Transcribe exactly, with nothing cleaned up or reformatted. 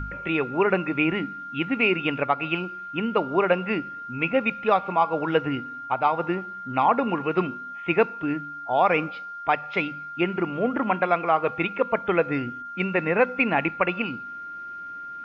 பற்றிய ஊரடங்கு வேறு, இது வேறு என்ற வகையில் இந்த ஊரடங்கு மிக வித்தியாசமாக உள்ளது. அதாவது நாடு முழுவதும் சிகப்பு, ஆரஞ்சு, பச்சை என்று மூன்று மண்டலங்களாக பிரிக்கப்பட்டுள்ளது. இந்த நிறத்தின் அடிப்படையில்